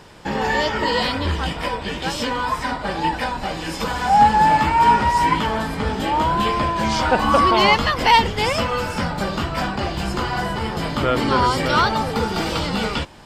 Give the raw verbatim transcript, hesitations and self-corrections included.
也可以，你好久可以。Süleyman verdi. No, no, no.